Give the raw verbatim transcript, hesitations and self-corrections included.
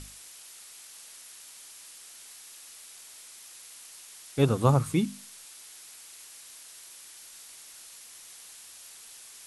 ايه ده ظهر فيه؟